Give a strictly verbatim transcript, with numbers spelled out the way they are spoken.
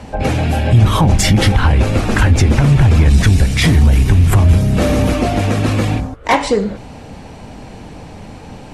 以好奇之态看见当代眼中的至美东方。Action。